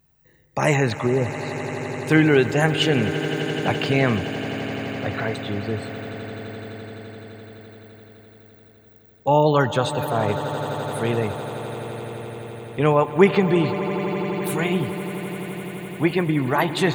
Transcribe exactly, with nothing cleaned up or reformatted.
By His grace, through the redemption that came by Christ Jesus. All are justified freely. You know what? We can be free. We can be righteous.